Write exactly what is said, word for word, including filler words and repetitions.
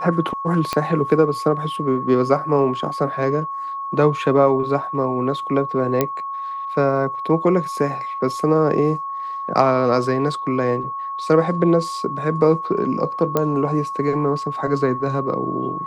تحب تروح الساحل وكده، بس أنا بحسه بي- بيبقى زحمة ومش أحسن حاجة. دوشة بقى وزحمة والناس كلها بتبقى هناك. فكنت ممكن أقولك الساحل، بس أنا إيه، على زي الناس كلها يعني. بس أنا بحب الناس، بحب أك- الأكتر بقى إن الواحد يستجم مثلا في حاجة زي دهب أو